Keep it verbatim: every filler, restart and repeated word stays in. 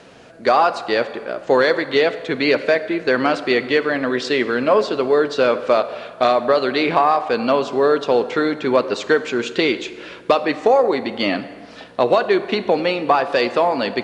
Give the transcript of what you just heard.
God's gift. For every gift to be effective, there must be a giver and a receiver. And those are the words of uh, uh, Brother Dehoff, and those words hold true to what the Scriptures teach. But before we begin, uh, what do people mean by faith only?